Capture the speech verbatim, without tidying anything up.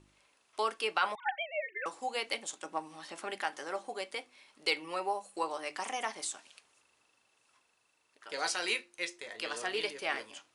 porque vamos a tener los juguetes, nosotros vamos a ser fabricantes de los juguetes del nuevo juego de carreras de Sonic. Que va a salir este año. Que va a salir este año.